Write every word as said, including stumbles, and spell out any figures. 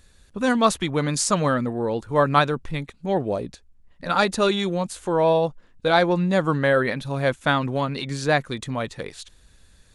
But there must be women somewhere in the world who are neither pink nor white, and I tell you once for all that I will never marry until I have found one exactly to my taste.